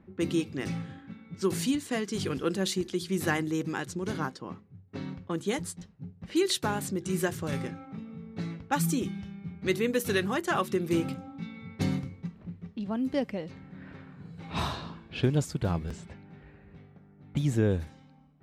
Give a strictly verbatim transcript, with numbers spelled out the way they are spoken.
begegnen. So vielfältig und unterschiedlich wie sein Leben als Moderator. Und jetzt viel Spaß mit dieser Folge. Basti, mit wem bist du denn heute auf dem Weg? Yvonne Birkel. Schön, dass du da bist. Diese